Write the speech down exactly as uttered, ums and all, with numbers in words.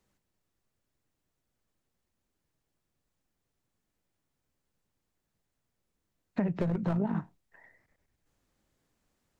đó, đó là